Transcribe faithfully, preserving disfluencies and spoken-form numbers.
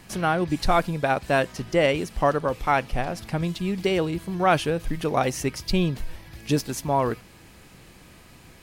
and I will be talking about that today as part of our podcast, coming to you daily from Russia through July sixteenth. Just a small re-